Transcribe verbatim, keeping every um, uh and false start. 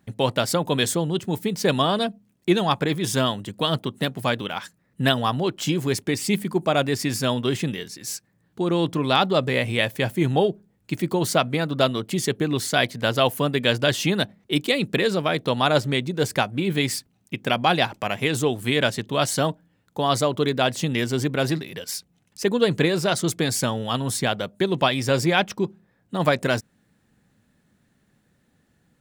A importação começou no último fim de semana e não há previsão de quanto tempo vai durar. Não há motivo específico para a decisão dos chineses. Por outro lado, a B R F afirmou que ficou sabendo da notícia pelo site das alfândegas da China e que a empresa vai tomar as medidas cabíveis e trabalhar para resolver a situação com as autoridades chinesas e brasileiras. Segundo a empresa, a suspensão anunciada pelo país asiático não vai trazer